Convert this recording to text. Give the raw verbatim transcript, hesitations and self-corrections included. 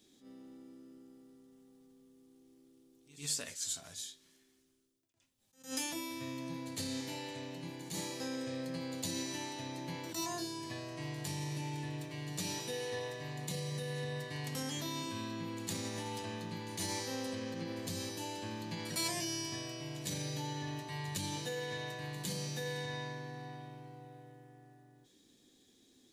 Here's the exercise.